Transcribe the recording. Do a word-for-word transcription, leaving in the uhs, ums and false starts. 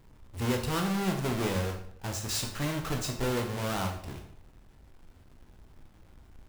The autonomy of the will as the supreme principle of morality.